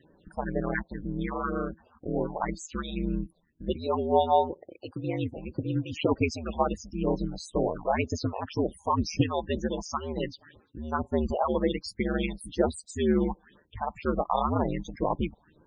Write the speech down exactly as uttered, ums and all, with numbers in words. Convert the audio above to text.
kind of interactive mirror or live stream video wall. It could be anything. It could even be showcasing the hottest deals in the store, right? To some actual functional digital signage. Nothing to elevate experience, just to capture the eye and to draw people